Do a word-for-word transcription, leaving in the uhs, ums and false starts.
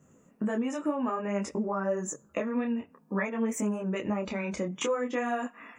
the musical moment was everyone randomly singing Midnight Train to Georgia,